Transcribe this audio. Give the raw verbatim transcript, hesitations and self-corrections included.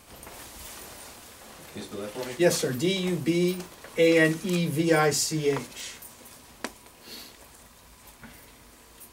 Can you spell that for me? Yes, sir. D U B A N E V I C H.